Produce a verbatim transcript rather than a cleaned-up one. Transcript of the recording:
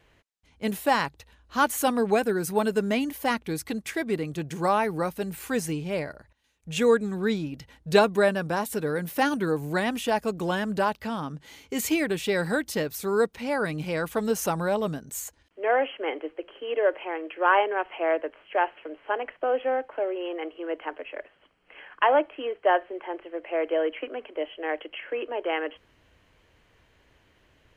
In fact, hot summer weather is one of the main factors contributing to dry, rough, and frizzy hair. Jordan Reed, Dove brand ambassador and founder of Ramshackle Glam dot com, is here to share her tips for repairing hair from the summer elements. Nourishment is the key to repairing dry and rough hair that's stressed from sun exposure, chlorine, and humid temperatures. I like to use Dove's Intensive Repair Daily Treatment Conditioner to treat my damaged